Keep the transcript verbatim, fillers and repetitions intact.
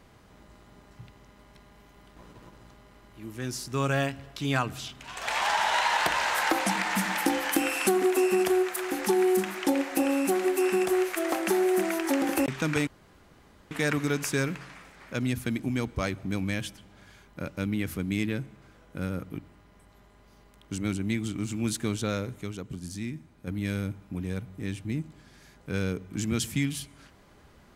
E o vencedor é Kim Alves. Também quero agradecer a minha família, o meu pai, o meu mestre, a, a minha família, a, os meus amigos, os músicos que eu já, que eu já produzi, a minha mulher, Yasmin, a, os meus filhos.